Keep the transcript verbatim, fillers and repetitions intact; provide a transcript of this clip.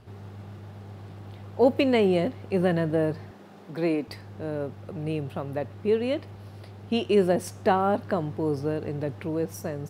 O P Nayyar is another great uh, name from that period. He is a star composer in the truest sense